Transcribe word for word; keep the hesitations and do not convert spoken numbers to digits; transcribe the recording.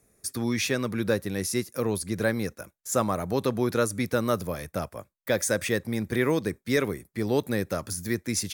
существующая наблюдательная сеть Росгидромета. Сама работа будет разбита на два этапа. Как сообщает Минприроды, первый, пилотный этап с две тысячи